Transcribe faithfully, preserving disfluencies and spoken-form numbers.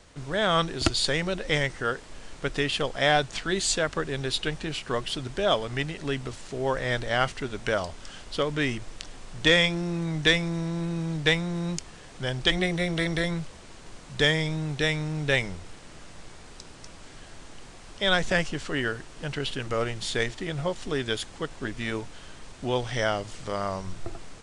The ground is the same as anchor, but they shall add three separate and distinctive strokes to the bell immediately before and after the bell. So it'll be ding, ding, ding, then ding, ding, ding, ding, ding, ding, ding, ding. And I thank you for your interest in boating safety, and hopefully this quick review will have um,